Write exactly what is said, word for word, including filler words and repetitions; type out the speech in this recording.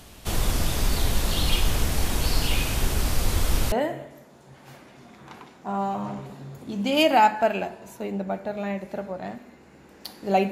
இதே ரேப்பரில் ஸோ இந்த பட்டர்லாம் எடுத்துகிற போகிறேன். இது லைட்